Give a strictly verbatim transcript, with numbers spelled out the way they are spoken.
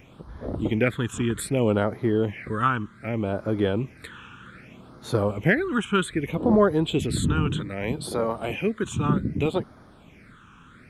You can definitely see it's snowing out here where I'm I'm at again. So apparently we're supposed to get a couple more inches of snow tonight. So I hope it's not doesn't